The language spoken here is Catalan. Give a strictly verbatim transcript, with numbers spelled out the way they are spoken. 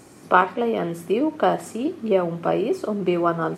Parla i ens diu que ací hi ha un país on viuen els